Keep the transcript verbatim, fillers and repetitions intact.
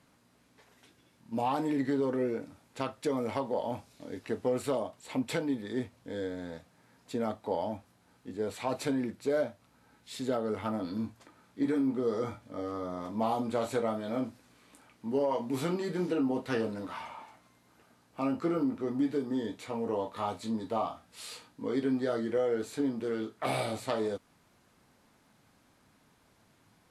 만일 기도를 작정을 하고 이렇게 벌써 삼천일이 지났고 이제 사천일째 시작을 하는 이런 그 어, 마음 자세라면은 뭐 무슨 일인들 못하겠는가 하는 그런 그 믿음이 참으로 가집니다. 뭐 이런 이야기를 스님들 사이에